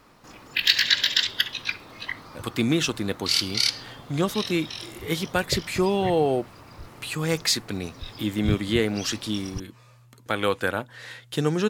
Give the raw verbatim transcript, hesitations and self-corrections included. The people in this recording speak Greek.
αποτιμήσω την εποχή, νιώθω ότι έχει υπάρξει πιο, πιο έξυπνη η δημιουργία, η μουσική παλαιότερα και νομίζω